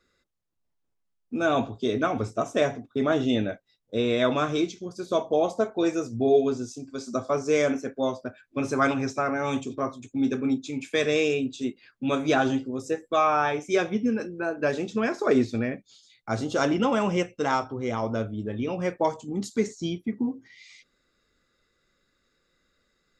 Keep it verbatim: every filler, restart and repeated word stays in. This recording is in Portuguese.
Não, porque não, você está certo, porque imagina, é uma rede que você só posta coisas boas assim que você está fazendo, você posta quando você vai num restaurante, um prato de comida bonitinho, diferente, uma viagem que você faz, e a vida da, da gente não é só isso, né? A gente ali não é um retrato real da vida, ali é um recorte muito específico.